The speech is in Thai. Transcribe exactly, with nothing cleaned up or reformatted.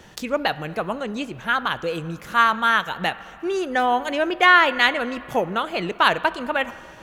คิดว่าแบบเหมือนกับว่าเงินยี่สิบห้าบาทตัวเองมีค่ามากอะแบบนี่น้องอันนี้มันไม่ได้นะเนี่ยมันมีผมน้องเห็นหรือเปล่าเดี๋ยวป้ากินเข้าไป